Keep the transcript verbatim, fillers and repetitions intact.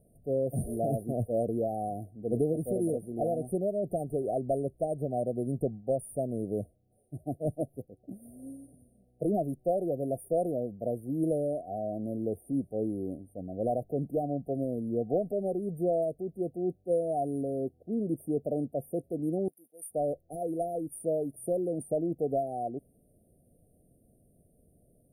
la vittoria delle devo riferire. Allora ce n'erano tanti al ballottaggio, ma avrebbe vinto Bossa Neve. Prima vittoria della storia del Brasile eh, nelle sci, poi insomma ve la raccontiamo un po' meglio. Buon pomeriggio a tutti e tutte, alle quindici e trentasette minuti, questa è Highlights X L, un saluto da